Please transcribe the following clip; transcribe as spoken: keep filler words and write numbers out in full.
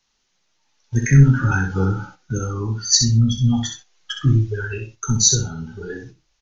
The camel driver, though, seemed not to be very concerned with it.